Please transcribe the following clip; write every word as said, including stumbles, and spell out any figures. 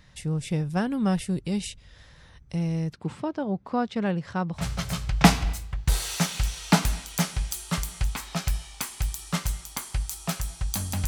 שהבנו משהו, יש אה, תקופות ארוכות של הליכה בחוף.